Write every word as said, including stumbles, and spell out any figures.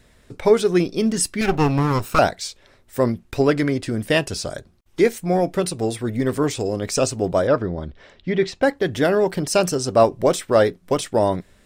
supposedly indisputable moral facts, from polygamy to infanticide. If moral principles were universal and accessible by everyone, you'd expect a general consensus about what's right, what's wrong,